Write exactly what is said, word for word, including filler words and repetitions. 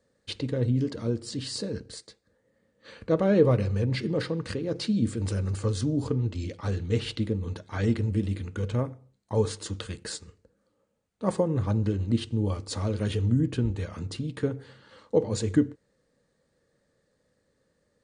wichtiger hielt als sich selbst. Dabei war der Mensch immer schon kreativ in seinen Versuchen, die allmächtigen und eigenwilligen Götter auszutricksen. Davon handeln nicht nur zahlreiche Mythen der Antike, ob aus Ägypten